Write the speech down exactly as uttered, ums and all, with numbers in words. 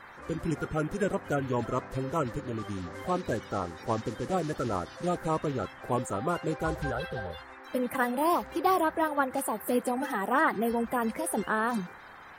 เป็นผลิตภัณฑ์ที่ได้รับการยอมรับทั้งด้านเทคโนโลยีความแตกต่างความเป็นไปได้ในตลาดราคาประหยัดความสามารถในการขยายตัวเป็นครั้งแรกที่ได้รับรางวัลกษัตริย์เซจงมหาราชในวงการเครื่องสำอาง